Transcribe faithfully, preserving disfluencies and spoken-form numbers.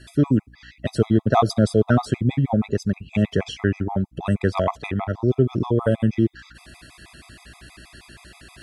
food. And so your metabolism is slowed down, so you maybe want to make a snaky hand gesture, you want to blink as often, you might have a little bit lower energy.